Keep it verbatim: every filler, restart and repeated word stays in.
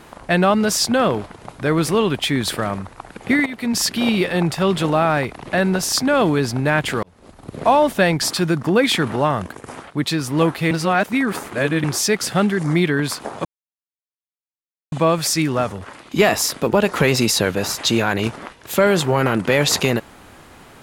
And on the snow, there was little to choose from. Here you can ski until July, and the snow is natural. All thanks to the Glacier Blanc, which is located at the earth at six hundred meters above sea level. Yes, but what a crazy service, Gianni. Fur is worn on bare skin